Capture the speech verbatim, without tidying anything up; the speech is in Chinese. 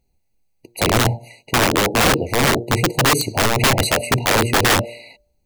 怎样？就是我我有的时候不是特别喜欢用这样小区跑，我觉得